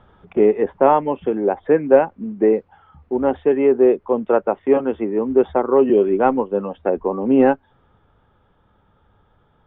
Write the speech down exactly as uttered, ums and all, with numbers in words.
que estábamos en la senda de una serie de contrataciones y de un desarrollo, digamos, de nuestra economía